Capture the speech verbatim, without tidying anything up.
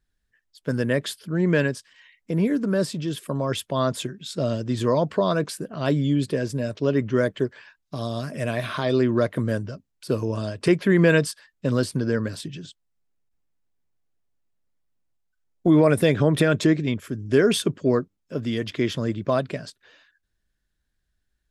Spend the next three minutes and hear the messages from our sponsors. Uh, these are all products that I used as an athletic director, uh, and I highly recommend them. So uh, take three minutes and listen to their messages. We want to thank Hometown Ticketing for their support of the Educational A D Podcast.